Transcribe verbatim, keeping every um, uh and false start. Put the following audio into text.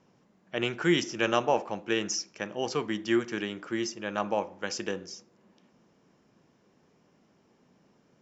an increase in the number of complaints can also be due to the increase in the number of residents